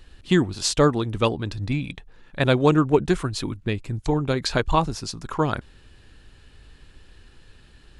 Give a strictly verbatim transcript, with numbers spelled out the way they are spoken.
Here was a startling development indeed, and I wondered what difference it would make in Thorndyke's hypothesis of the crime.